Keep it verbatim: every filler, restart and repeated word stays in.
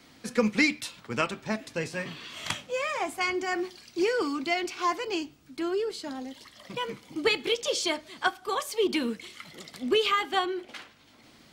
It's complete without a pet, they say. Yes, and um, you don't have any, do you, Charlotte? Um, we're British, uh, of course we do. We have, um,